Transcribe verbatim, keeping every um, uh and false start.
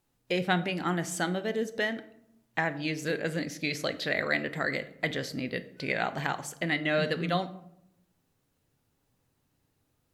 If I'm being honest, some of it has been, I've used it as an excuse. Like today I ran to Target. I just needed to get out of the house. And I know that we don't